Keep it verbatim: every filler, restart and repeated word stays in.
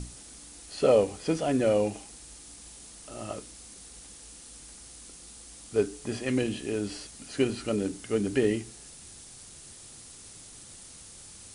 So, since I know uh, that this image is as good as it's going to, going to be,